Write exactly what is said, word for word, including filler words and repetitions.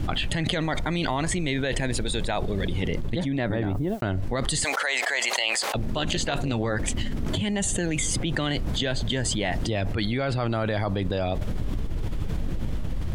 Watch. ten K mark. I mean, honestly, maybe by the time this episode's out, we'll already hit it. Like, yeah, you never maybe. know. You never know. We're up to some crazy, crazy things. A bunch of stuff in the works. Can't necessarily speak on it just, just yet. Yeah, but you guys have no idea how big they are.